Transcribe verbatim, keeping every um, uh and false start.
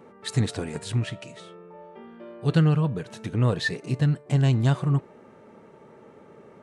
στην ιστορία της μουσικής. Όταν ο Ρόμπερτ τη γνώρισε ήταν ένα εννιάχρονο